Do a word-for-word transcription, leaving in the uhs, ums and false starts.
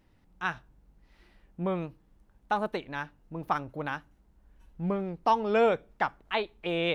อ่ะมึงตั้งสตินะมึงฟังกูนะมึงต้องเลิกกับไอ้เอ